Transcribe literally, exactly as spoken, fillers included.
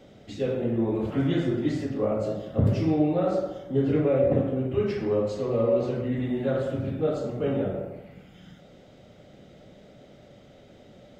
пятьдесят миллионов, привезли двести двадцать. А почему у нас, не отрывая пятую точку от стола, у нас объявили миллиард сто пятнадцать, непонятно.